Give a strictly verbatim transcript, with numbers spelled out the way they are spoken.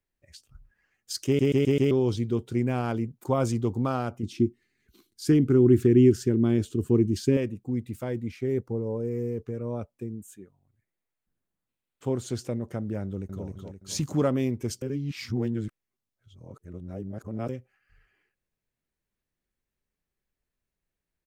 Scheleosi, dottrinali, quasi dogmatici, sempre un riferirsi al maestro fuori di sé di cui ti fai discepolo, e però attenzione, forse stanno cambiando le cose, le cose. Sicuramente so che lo dai ma con